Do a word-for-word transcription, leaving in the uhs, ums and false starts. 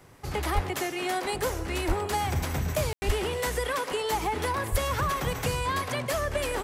घाट दरिया में घूमी हूँ मैं, तेरी नजरों की लहरों से हार के आज डूबी हूँ।